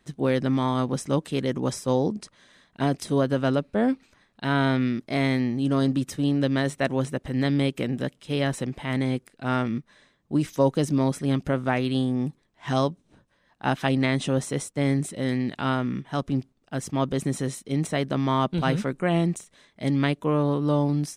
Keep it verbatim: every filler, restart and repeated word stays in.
where the mall was located was sold uh, to a developer. Um, and, you know, in between the mess that was the pandemic and the chaos and panic, um, we focused mostly on providing help, uh, financial assistance, and um, helping uh, small businesses inside the mall apply mm-hmm. for grants and micro loans.